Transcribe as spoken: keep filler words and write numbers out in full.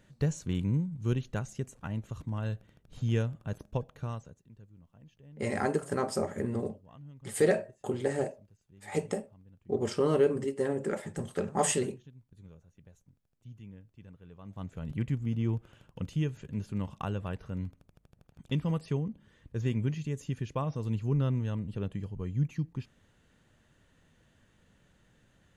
Deswegen würde ich das jetzt einfach mal hier als Podcast, als Interview noch einstellen. يعني عندي اقتناع بصراحة إنه الفرق كلها في حتة وبرشلونة وريال مدريد دايما بتبقى في حتة مختلفة. معرفش ليه. Die Dinge, die dann relevant waren für ein YouTube-Video. Und hier findest du noch alle weiteren Informationen. Deswegen wünsche ich dir jetzt hier viel Spaß. Also nicht wundern, wir haben, ich habe natürlich auch über YouTube gesprochen.